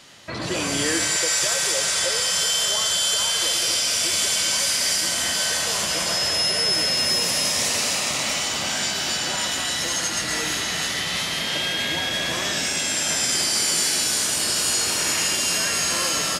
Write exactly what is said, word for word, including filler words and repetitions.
fifteen years. The Douglas A P one gyrator.